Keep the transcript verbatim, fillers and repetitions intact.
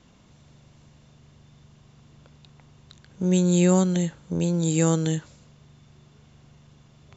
миньоны миньоны